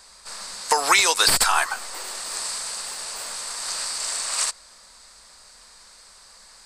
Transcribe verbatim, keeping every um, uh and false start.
For real this time.